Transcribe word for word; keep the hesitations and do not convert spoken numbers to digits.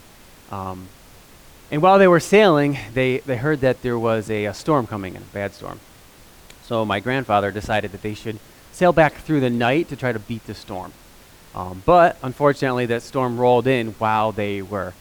Um, and while they were sailing, they, they heard that there was a, a storm coming in, a bad storm. So my grandfather decided that they should sail back through the night to try to beat the storm. Um, but unfortunately, that storm rolled in while they were